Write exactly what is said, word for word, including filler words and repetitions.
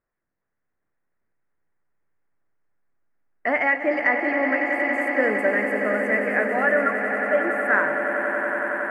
É, é aquele, é aquele momento que você descansa, né? Que você fala assim, agora eu não vou pensar.